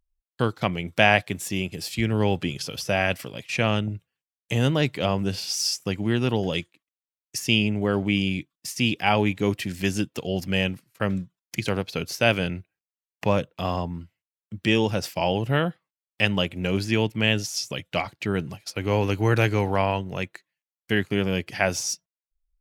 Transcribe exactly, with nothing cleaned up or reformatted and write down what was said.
her coming back and seeing his funeral, being so sad for like Shun. And then like um this like weird little like scene where we see Aoi go to visit the old man from the start of episode seven, but um Bill has followed her and like knows the old man's like doctor and like it's like, oh, like where did I go wrong? Like very clearly like has